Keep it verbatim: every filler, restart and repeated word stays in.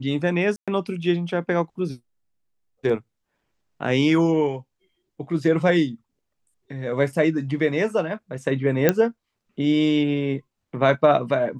dia em Veneza e no outro dia a gente vai pegar o Cruzeiro. Aí o, o Cruzeiro vai, é, vai sair de Veneza, né? Vai sair de Veneza e vai, pra, vai,